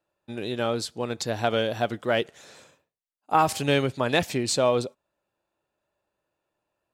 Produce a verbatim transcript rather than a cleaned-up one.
You know, I was wanted to have a have a great afternoon with my nephew, so I was